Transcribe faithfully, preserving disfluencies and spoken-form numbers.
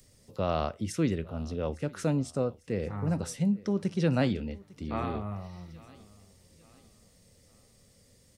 とか急いでる感じがお客さんに伝わって、これなんか戦闘的じゃないよねっていう